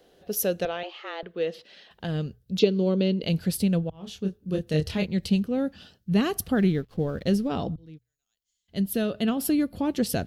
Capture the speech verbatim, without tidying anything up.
episode that I had with um, Jen Lorman and Christina Walsh with, with the Tighten Your Tinkler, that's part of your core as well. And so, and also your quadriceps.